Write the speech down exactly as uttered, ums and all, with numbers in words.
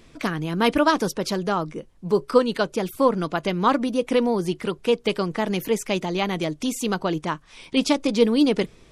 Cane, ha mai provato Special Dog? Bocconi cotti al forno, patè morbidi e cremosi, crocchette con carne fresca italiana di altissima qualità, ricette genuine per